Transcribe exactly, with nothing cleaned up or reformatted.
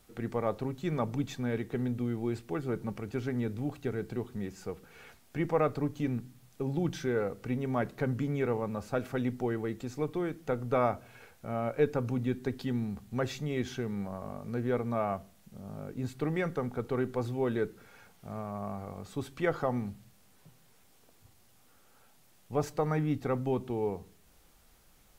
Препарат Рутин. Обычно я рекомендую его использовать на протяжении двух-трёх месяцев. Препарат Рутин лучше принимать комбинированно с альфа-липоевой кислотой. Тогда э, это будет таким мощнейшим, э, наверное, э, инструментом, который позволит э, с успехом восстановить работу